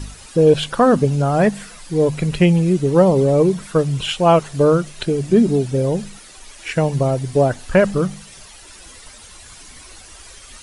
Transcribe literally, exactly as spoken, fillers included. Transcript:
This carving knife will continue the railroad from Slouchburg to Doodleville, shown by the black pepper.